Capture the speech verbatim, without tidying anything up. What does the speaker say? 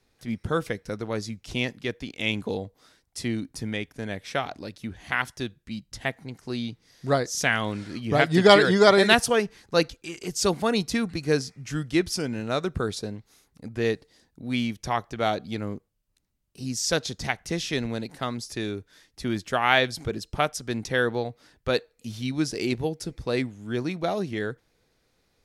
to be perfect. Otherwise, you can't get the angle to to make the next shot. Like, you have to be technically right. sound. You right. have to you gotta, you gotta, and that's why, like, it, it's so funny too, because Drew Gibson, another person that we've talked about, you know, he's such a tactician when it comes to to his drives, but his putts have been terrible. But he was able to play really well here.